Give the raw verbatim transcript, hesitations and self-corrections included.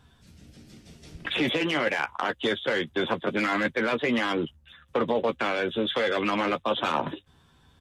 Sí, señora, aquí estoy. Desafortunadamente la señal por Bogotá a veces juega una mala pasada.